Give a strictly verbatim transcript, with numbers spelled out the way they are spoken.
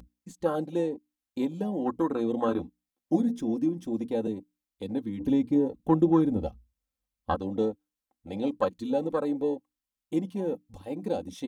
സ്റ്റാൻഡിലെ എല്ലാ ഓട്ടോ ഡ്രൈവർമാരും ഒരു ചോദ്യവും ചോദിക്കാതെ എന്നെ വീട്ടിലേക്ക് കൊണ്ടുപോയിരുന്നതാ. അതുകൊണ്ട് നിങ്ങൾ പറ്റില്ല എന്ന് പറയുമ്പോ എനിക്ക് ഭയങ്കര അതിശയം.